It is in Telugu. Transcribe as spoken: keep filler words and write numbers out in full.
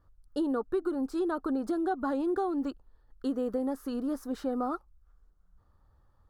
ఈ నొప్పి గురించి నాకు నిజంగా భయంగా ఉంది. ఇదేదైనా సీరియస్ విషయమా?